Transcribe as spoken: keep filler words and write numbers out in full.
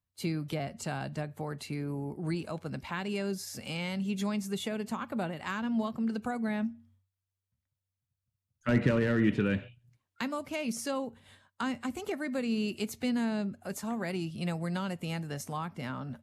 to get uh, Doug Ford to reopen the patios, and he joins the show to talk about it. Adam, welcome to the program. Hi, Kelly. How are you today? I'm okay. So I, I think everybody, it's been a, it's already, you know, we're not at the end of this lockdown.